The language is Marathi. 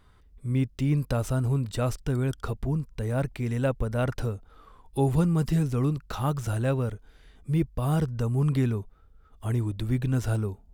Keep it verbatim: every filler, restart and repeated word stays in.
मी तीन तासांहून जास्त वेळ खपून तयार केलेला पदार्थ ओव्हनमध्ये जळून खाक झाल्यावर मी पार दमून गेलो आणि उद्विग्न झालो.